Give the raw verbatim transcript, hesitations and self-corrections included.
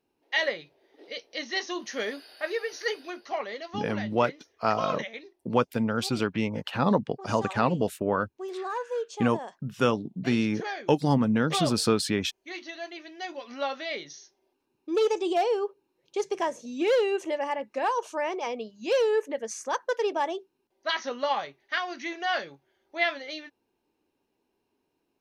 Ellie, is this all true? Have you been sleeping with Colin of all and legends? what uh, Colin? what the nurses are being accountable well, held sorry. accountable for. We love each you other. You know, the the Oklahoma Nurses well, Association. You two don't even know what love is. Neither do you. Just because you've never had a girlfriend and you've never slept with anybody. That's a lie. How would you know? We haven't even...